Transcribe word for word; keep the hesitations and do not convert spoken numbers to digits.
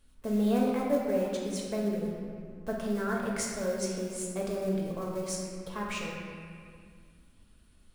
The man at the bridge is friendly, but cannot expose his identity or risk capture.